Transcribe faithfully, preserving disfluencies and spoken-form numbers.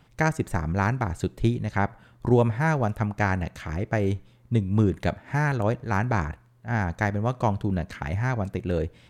เก้าสิบสามล้านบาทสุทธินะครับรวมห้าวันทำการน่ะขายไป หนึ่งหมื่น กับห้าร้อยล้านบาทอ่ากลายเป็นว่ากองทุนน่ะขายห้าวันติดเลย